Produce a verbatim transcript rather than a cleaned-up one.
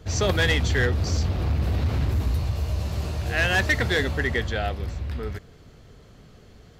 So many troops. And I think I'm doing a pretty good job of moving.